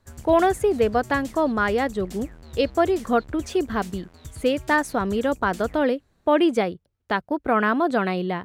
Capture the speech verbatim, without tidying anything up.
କୌଣସି ଦେବତାଙ୍କ ମାୟା ଯୋଗୁଁ ଏପରି ଘଟୁଛି ଭାବି, ସେ ତା ସ୍ୱାମୀର ପାଦତଳେ ପଡ଼ିଯାଇ, ତାକୁ ପ୍ରଣାମ ଜଣାଇଲା ।